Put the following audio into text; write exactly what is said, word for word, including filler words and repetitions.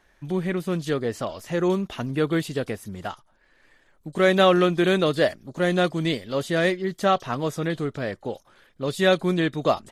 북부 헤르손 지역에서 새로운 반격을 시작했습니다. 우크라이나 언론들은 어제 우크라이나 군이 러시아의 일 차 방어선을 돌파했고 러시아 군 일부가